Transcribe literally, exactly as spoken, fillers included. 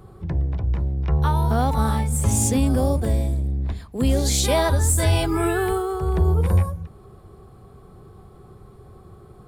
Of a single bed, we'll share the same room.